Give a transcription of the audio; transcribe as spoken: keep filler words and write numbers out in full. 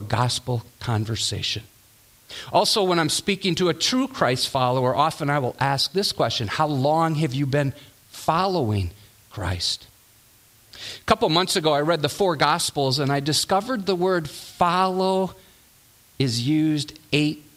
gospel conversation. Also, when I'm speaking to a true Christ follower, often I will ask this question: how long have you been following Christ? A couple months ago, I read the four Gospels, and I discovered the word follow is used eight